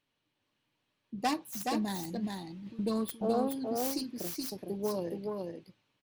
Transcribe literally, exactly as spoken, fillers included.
That's the man who knows all the secrets of the word.